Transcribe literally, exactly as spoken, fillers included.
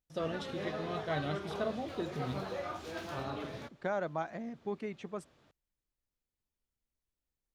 restaurante que quer comer uma carne. Eu acho que os caras vão ter também. Ah, cara, mas é porque, tipo assim,